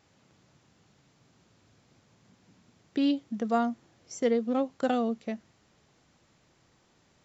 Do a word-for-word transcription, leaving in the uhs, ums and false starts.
би два серебро караоке